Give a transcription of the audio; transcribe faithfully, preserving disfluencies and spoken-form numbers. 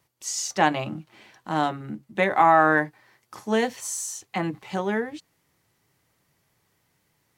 stunning. Um, there are cliffs and pillars